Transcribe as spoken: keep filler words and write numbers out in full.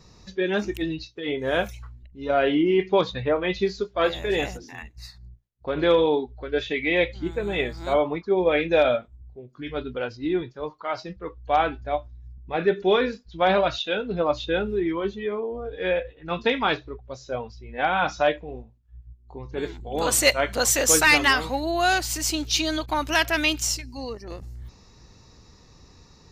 esperança que a gente tem, né? E aí, poxa, realmente isso faz é diferença, assim. Quando eu, quando eu cheguei aqui uhum. também, eu estava muito ainda com o clima do Brasil, então eu ficava sempre preocupado e tal. Mas depois tu vai relaxando, relaxando, e hoje eu é, não tem mais preocupação, assim, né? Ah, sai com, com o telefone. Você sai, você sai na rua se sentindo completamente seguro.